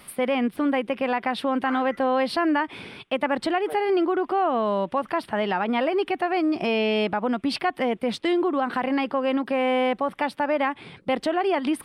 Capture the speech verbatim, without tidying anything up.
zere entzun daitekela kasu hontan hobeto esan da, eta bertsolaritzaren inguruko podcasta dela, baina lehenik eta behin, e, ba, bueno, pixkat, e, testu inguruan jarri nahiko genuke podcasta bera, bertsolari aldiz